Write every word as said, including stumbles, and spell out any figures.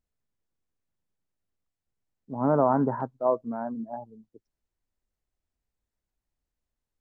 ما هو انا لو عندي حد اقعد معاه من اهلي